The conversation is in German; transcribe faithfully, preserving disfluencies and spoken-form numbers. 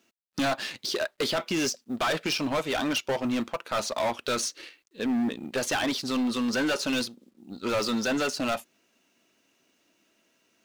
Ja, ich, ich habe dieses Beispiel schon häufig angesprochen, hier im Podcast auch, dass ähm, das ja eigentlich so ein, so ein sensationelles, oder so ein sensationeller